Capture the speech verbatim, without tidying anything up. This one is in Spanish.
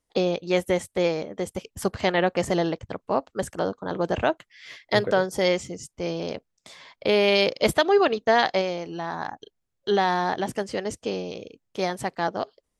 eh, y es de este, de este subgénero que es el electropop mezclado con algo de rock. Ok. Entonces, este, eh, está muy bonita eh, la, la- las canciones que, que han sacado.